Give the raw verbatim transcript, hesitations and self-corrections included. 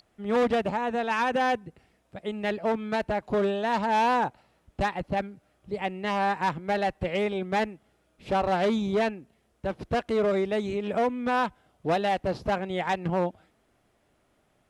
يوجد هذا العدد فإن الأمة كلها تأثم لأنها أهملت علما شرعيا تفتقر إليه الأمة ولا تستغني عنه